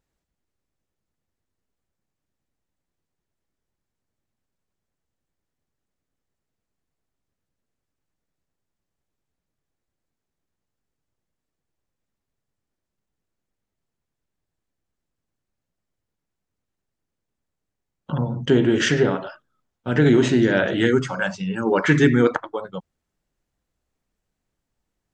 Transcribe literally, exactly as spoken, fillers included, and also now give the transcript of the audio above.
哦，对对，是这样的。啊，这个游戏也也有挑战性，因为我至今没有打过那个